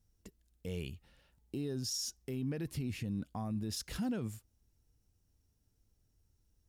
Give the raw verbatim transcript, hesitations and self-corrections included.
A is a meditation on this kind of